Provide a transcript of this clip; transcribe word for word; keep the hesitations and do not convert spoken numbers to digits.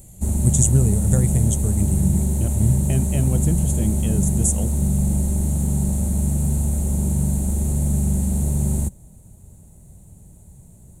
which is really a very famous Burgundy. Yep. And and what's interesting is this old.